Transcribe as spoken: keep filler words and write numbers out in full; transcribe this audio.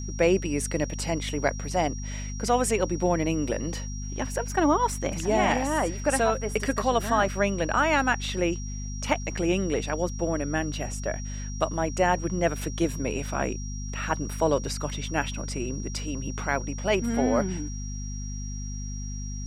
the baby is going to potentially represent? Because obviously it'll be born in England. Yeah, I was going to ask this. Yes. Yeah, yeah, you've got to so have this. It could qualify now. For England. I am actually technically English. I was born in Manchester, but my dad would never forgive me if I hadn't followed the Scottish national team, the team he proudly played mm. for.